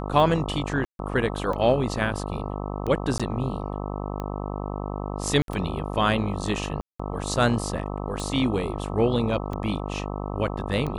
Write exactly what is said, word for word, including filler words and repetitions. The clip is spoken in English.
Common teachers and critics are always asking, what does it mean? Symphony of fine musicians, or sunset, or sea waves rolling up the beach, what do they mean?